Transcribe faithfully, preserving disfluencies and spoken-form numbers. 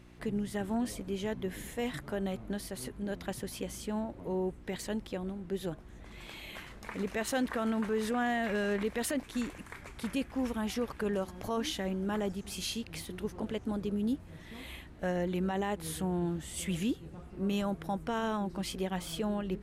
que nous avons, c'est déjà de faire connaître notre association aux personnes qui en ont besoin. Les personnes qui en ont besoin, euh, les personnes qui, qui découvrent un jour que leur proche a une maladie psychique se trouvent complètement démunies. Euh, les malades sont suivis, mais on ne prend pas en considération les